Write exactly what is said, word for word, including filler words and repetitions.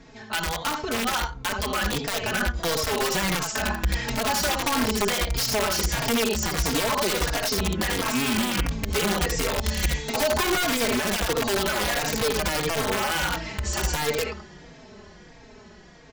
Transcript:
あのアップルはあとはにかいかな放送ございますから、私は本日で一足先に卒業という形になります。でもですよ、ここまで長く講談をやらせていただいたのは支えて